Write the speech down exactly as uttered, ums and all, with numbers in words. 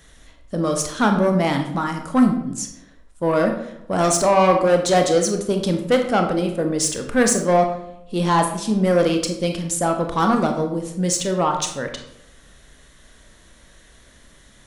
the most humble man of my acquaintance, for, whilst all good judges would think him fit company for Mister Percival, he has the humility to think himself upon a level with Mister Rochfort.